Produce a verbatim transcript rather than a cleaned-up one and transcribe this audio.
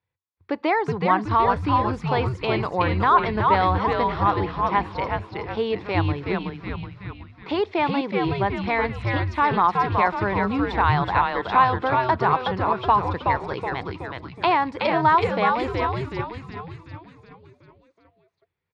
But there's, but there's one policy whose place in or not in the bill has been hotly contested: paid family leave. Paid family leave lets parents take time off to care for a new child after childbirth, adoption, or foster care placement. And it allows families to